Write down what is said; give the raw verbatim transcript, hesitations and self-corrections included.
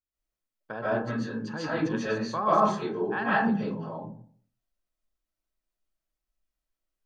Badminton, table tennis, basketball, and ping pong.